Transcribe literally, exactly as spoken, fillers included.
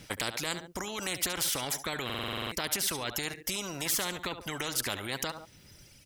कार्टांतल्यान pro nature सौंफ काडून ताचे सुवातेर तीन निसान कप नूडल्स घालूं येता?